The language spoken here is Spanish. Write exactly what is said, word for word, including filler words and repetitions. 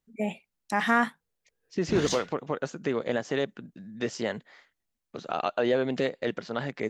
Eh, ajá. Sí, sí, o sea, por- por- por eso te digo, en la serie p- decían, pues a- había obviamente el personaje que